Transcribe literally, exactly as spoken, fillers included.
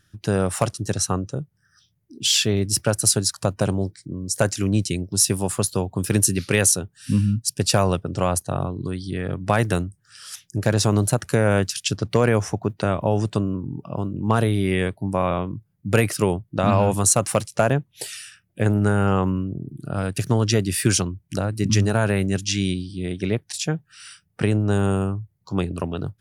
foarte interesantă și despre asta s-a discutat tare mult în Statele Unite, inclusiv a fost o conferință de presă uh-huh. specială pentru asta lui Biden, în care s-a anunțat că cercetătorii au făcut, au avut un, un mare cumva breakthrough, da? Uh-huh. Au avansat foarte tare în uh, tehnologia de fusion, da? De generarea energiei electrice prin, uh, cum e în română?